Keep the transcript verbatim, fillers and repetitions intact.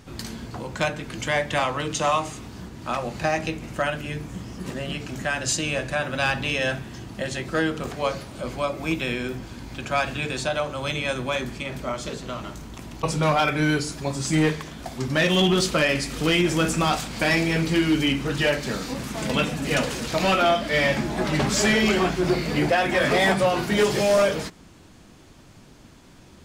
We'll cut the contractile roots off. I will pack it in front of you, and then you can kind of see a kind of an idea as a group of what of what we do to try to do this. I don't know any other way we can't process it on a. Wants to know how to do this, wants to see it. We've made a little bit of space. Please, let's not bang into the projector. Well, let's, you know, come on up, and you can see, you've got to get a hands-on feel for it.